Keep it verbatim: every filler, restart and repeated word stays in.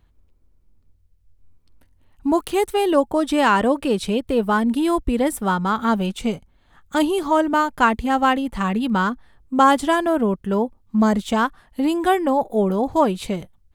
મુખ્યત્વે લોકો જે આરોગે છે તે વાનગીઓ પીરસવામાં આવે છે. અહીં હૉલમાં કાઠિયાવાડી થાળીમાં બાજરાનો રોટલો, મરચાં, રીંગણનો ઓળો હોય છે.